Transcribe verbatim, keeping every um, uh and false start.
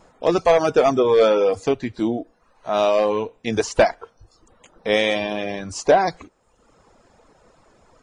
All the parameters under uh, thirty-two are in the stack. And stack